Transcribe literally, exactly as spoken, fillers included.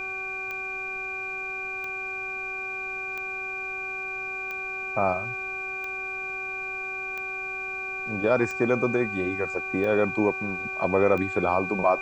हाँ यार, इसके लिए तो देख यही कर सकती है, अगर तू अपन अब अगर अभी फिलहाल तू बात